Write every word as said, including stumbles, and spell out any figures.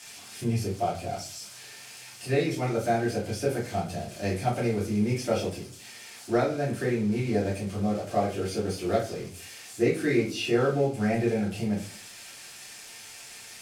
music podcasts. Today, he's one of the founders of Pacific Content, a company with a unique specialty. Rather than creating media that can promote a product or a service directly, they create shareable branded entertainment